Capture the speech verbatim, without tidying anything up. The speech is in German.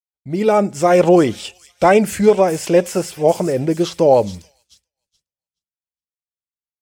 Milan, sei ruhig. Dein Führer ist letztes Wochenende gestorben.